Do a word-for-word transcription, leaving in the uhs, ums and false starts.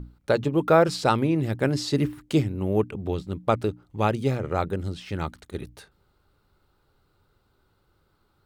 تجرُبہٕ کار سامعیٖن ہٮ۪کَن صرف کینٛہہ نوٹ بوزنہٕ پتہٕ واریٛاہ راگَن ہٕنٛز شناخت کٔرِتھ۔